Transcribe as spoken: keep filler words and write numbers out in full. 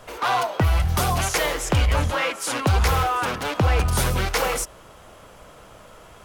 Oh, oh, I said it's getting way too hard, way too, way